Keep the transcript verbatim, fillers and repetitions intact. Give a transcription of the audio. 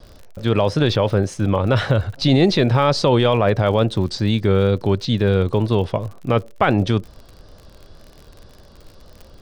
就老师的小粉丝嘛。那几年前他受邀来台湾主持一个国际的工作坊，那办就